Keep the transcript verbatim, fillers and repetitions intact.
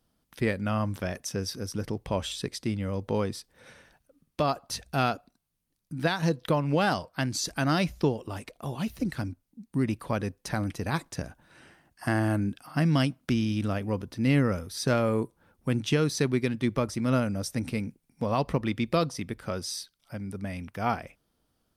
Vietnam vets as, as little posh sixteen-year-old boys. But uh, that had gone well. And, and I thought like, oh, I think I'm really quite a talented actor. And I might be like Robert De Niro. So when Joe said we're going to do Bugsy Malone, I was thinking, well, I'll probably be Bugsy because I'm the main guy.